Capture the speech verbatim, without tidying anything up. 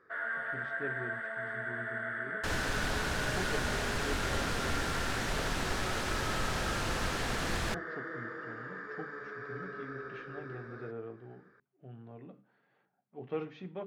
Turistler görmüştü bizim bulunduğumuz yeri. Çok çok büyük yani. Çok düşük demek ki yurt dışından geldiler herhalde o onlarla. O tarz bir şey bak.